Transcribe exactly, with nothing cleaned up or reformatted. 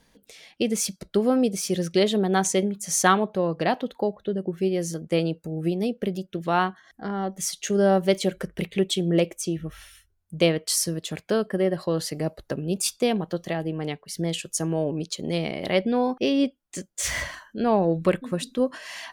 и да си пътувам и да си разглеждам една седмица само този град, отколкото да го видя за ден и половина и преди това а, да се чуда вечер, като приключим лекции в девет часа вечерта, къде да ходя сега по тъмниците, ама то трябва да има някой смеш от само момиче, не е редно и много объркващо.